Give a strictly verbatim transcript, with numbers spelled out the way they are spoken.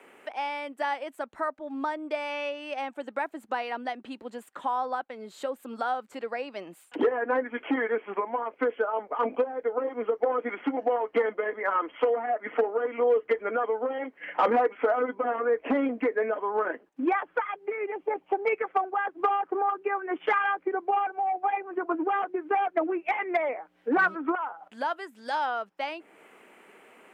And uh, it's a Purple Monday, and for the Breakfast Bite, I'm letting people just call up and show some love to the Ravens. Yeah, ninety-two Q, this is Lamar Fisher. I'm I'm glad the Ravens are going to the Super Bowl again, baby. I'm so happy for Ray Lewis getting another ring. I'm happy for everybody on their team getting another ring. Yes, I do. This is Tamika from West Baltimore giving a shout-out to the Baltimore Ravens. It was well-deserved, and we in there. Love is love. Love is love. Thank you.